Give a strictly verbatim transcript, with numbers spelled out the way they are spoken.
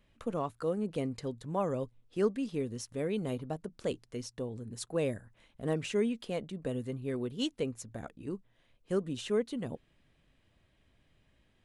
put off going again till tomorrow. He'll be here this very night about the plate they stole in the square, and I'm sure you can't do better than hear what he thinks about you. He'll be sure to know.